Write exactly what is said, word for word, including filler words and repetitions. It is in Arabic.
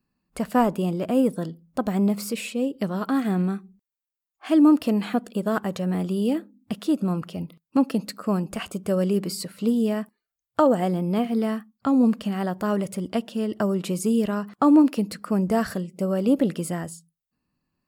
تفاديا لأي ظل. طبعا نفس الشيء إضاءة عامة. هل ممكن نحط إضاءة جمالية؟ أكيد ممكن. ممكن تكون تحت الدواليب السفلية أو على النعلة، أو ممكن على طاولة الأكل أو الجزيرة، أو ممكن تكون داخل دواليب القزاز.